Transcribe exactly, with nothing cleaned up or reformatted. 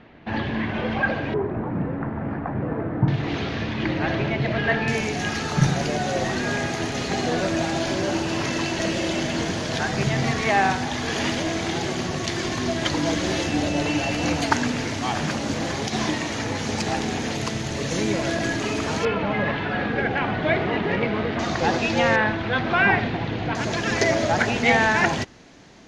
Artinya cepat lagi. Artinya nih dia. Kakinya, kakinya.